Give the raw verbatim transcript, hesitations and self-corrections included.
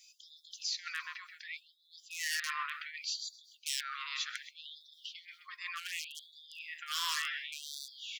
le più pericolose, erano le più insostenibili, cioè come di noi eroi,